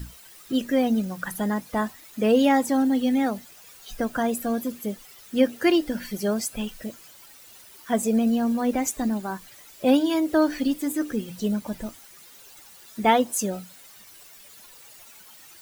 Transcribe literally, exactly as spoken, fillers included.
幾重にも重なったレイヤー状の夢を一階層ずつゆっくりと浮上していく。はじめに思い出したのは延々と降り続く雪のこと。大地を